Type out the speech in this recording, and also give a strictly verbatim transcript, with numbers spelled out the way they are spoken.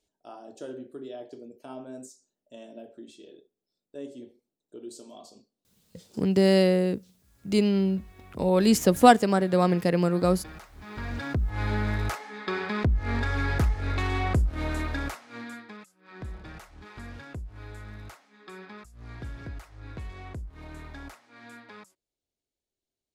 Uh, I try to be pretty active in the comments, and I appreciate it. Thank you. Go do something awesome. Unde din o listă foarte mare de oameni care mă rugau